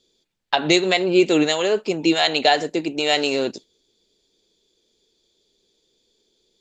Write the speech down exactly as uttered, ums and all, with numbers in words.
अब देखो मैंने ये थोड़ी ना बोला तो कितनी बार निकाल सकते हो कितनी बार नहीं हो।